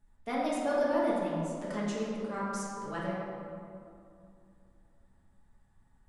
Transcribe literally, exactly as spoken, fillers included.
Then they spoke of other things, the country, the crops, the weather.